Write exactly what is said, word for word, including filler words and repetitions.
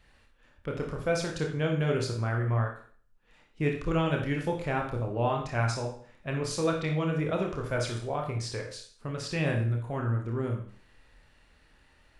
But the professor took no notice of my remark. He had put on a beautiful cap with a long tassel and was selecting one of the other professor's walking sticks from a stand in the corner of the room.